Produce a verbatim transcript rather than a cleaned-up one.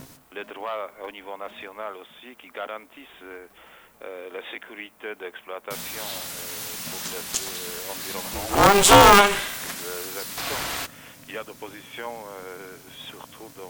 les droits au niveau national aussi qui garantissent euh, euh, la sécurité d'exploitation euh, pour l'environnement des habitants. Il y a d'opposition euh, surtout dans